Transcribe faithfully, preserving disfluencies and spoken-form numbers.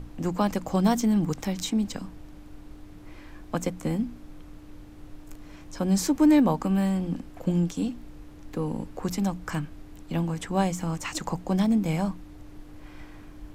누구한테 권하지는 못할 취미죠. 어쨌든 저는 수분을 머금은 공기, 또 고즈넉함 이런 걸 좋아해서 자주 걷곤 하는데요.